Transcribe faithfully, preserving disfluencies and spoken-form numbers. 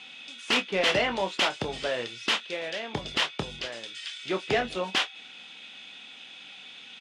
Si queremos Taco Bell, si queremos Taco Bell, yo pienso